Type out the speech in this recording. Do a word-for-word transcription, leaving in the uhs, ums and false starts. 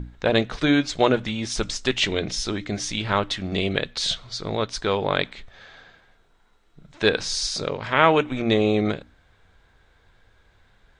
that includes one of these substituents so we can see how to name it. So let's go like this. So how would we name